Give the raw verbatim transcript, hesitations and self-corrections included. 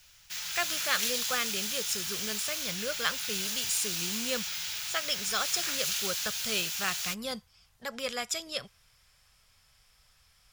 Các vi phạm liên quan đến việc sử dụng ngân sách nhà nước lãng phí bị xử lý nghiêm, xác định rõ trách nhiệm của tập thể và cá nhân, đặc biệt là trách nhiệm